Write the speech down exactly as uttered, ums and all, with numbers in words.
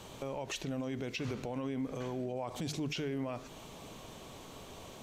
Opština Novi Bečej, da ponovim, u ovakvim slučajevima